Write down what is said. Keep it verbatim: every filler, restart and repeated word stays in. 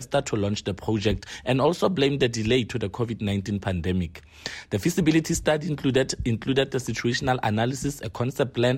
start to launch the project and also blamed the delay to the COVID nineteen pandemic. The feasibility study included included the situational analysis, a concept plan,